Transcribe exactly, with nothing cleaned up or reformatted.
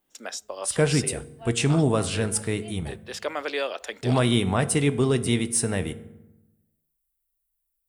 Скажите, почему у вас женское имя? У моей матери было девять сыновей.